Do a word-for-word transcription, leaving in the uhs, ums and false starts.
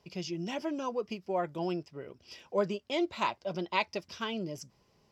because you never know what people are going through or the impact of an act of kindness